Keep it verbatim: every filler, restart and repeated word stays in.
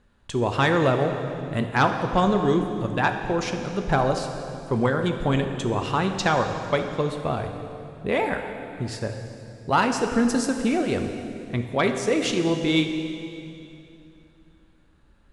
to a higher level and out upon the roof of that portion of the palace from where he pointed to a high tower quite close by. "There," he said, "lies the Princess of Helium, and quite safe she will be."